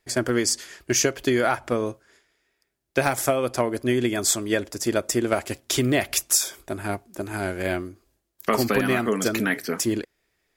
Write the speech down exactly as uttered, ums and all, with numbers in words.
Exempelvis, nu köpte ju Apple det här företaget nyligen som hjälpte till att tillverka Kinect. Den här, den här eh, komponenten till